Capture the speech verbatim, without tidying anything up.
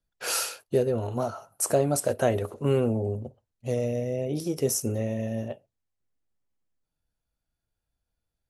いや、でもまあ、使いますか、体力。うん。ええ、いいですね。